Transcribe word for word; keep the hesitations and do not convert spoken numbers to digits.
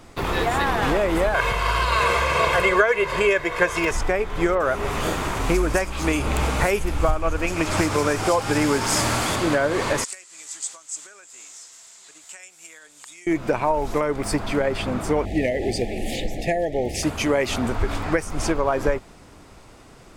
Yeah. Yeah, yeah. And he wrote it here because he escaped Europe. He was actually hated by a lot of English people. They thought that he was, you know, escaping his responsibilities. But he came here and viewed the whole global situation and thought, you know, it was a terrible situation that the Western civilization